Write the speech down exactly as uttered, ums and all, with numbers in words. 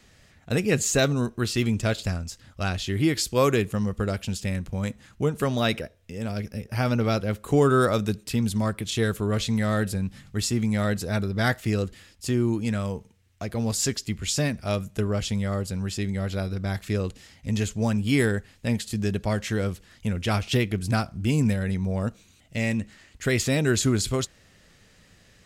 I think he had seven re- receiving touchdowns last year. He exploded from a production standpoint. Went from like, you know, having about a quarter of the team's market share for rushing yards and receiving yards out of the backfield to, you know, like almost sixty percent of the rushing yards and receiving yards out of the backfield in just one year, thanks to the departure of, you know, Josh Jacobs not being there anymore. And Trey Sanders, who was supposed to